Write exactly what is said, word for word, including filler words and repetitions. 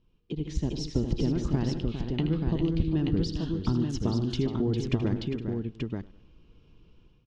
It accepts both Democratic and Republican members on its volunteer board of directors.